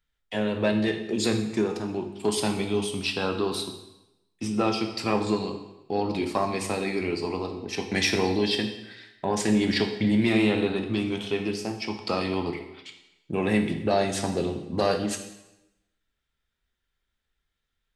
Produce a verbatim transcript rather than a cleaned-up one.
Yani bence özellikle zaten bu sosyal medya olsun bir şeylerde olsun. Biz daha çok Trabzon'u, Ordu'yu falan vesaire görüyoruz. Oralarda çok meşhur olduğu için. Ama senin gibi çok bilinmeyen yerlere beni götürebilirsen çok daha iyi olur. Orada hem daha insanların, daha iyi